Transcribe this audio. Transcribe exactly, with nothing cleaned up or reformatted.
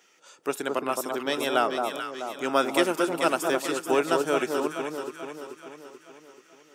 προς την επαναστατευμένη Ελλάδα. Οι ομαδικές αυτές μεταναστεύσεις μπορεί να θεωρηθούν